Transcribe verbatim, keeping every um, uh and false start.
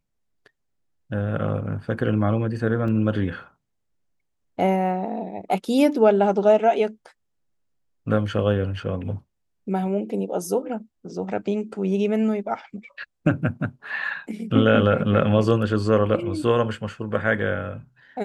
آه، فاكر المعلومة دي تقريبا من المريخ. آه اكيد، ولا هتغير رأيك؟ لا، مش هغير إن شاء الله. ما هو ممكن يبقى الزهرة، الزهرة بينك ويجي منه يبقى احمر. لا لا لا، ما أظنش الزهرة. لا، الزهرة مش مشهور بحاجة